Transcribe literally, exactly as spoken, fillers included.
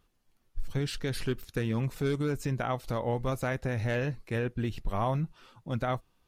Frisch geschlüpfte Jungvögel sind auf der Oberseite hell gelblich-braun und auf